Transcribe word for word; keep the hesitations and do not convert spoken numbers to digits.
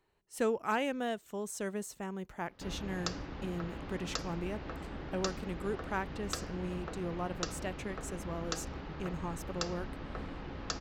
So I am a full-service family practitioner in British Columbia. I work in a group practice, and we do a lot of obstetrics as well as in-hospital work.